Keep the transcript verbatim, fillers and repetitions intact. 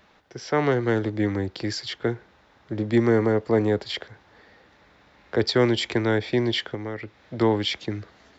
Ты самая моя любимая кисочка, любимая моя планеточка. Котеночкина Афиночка Мордовочкин.